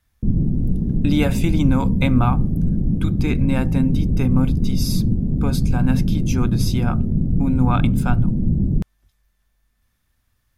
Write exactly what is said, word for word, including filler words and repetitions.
Lia filino Emma tute neatendite mortis post la naskiĝo de sia unua infano.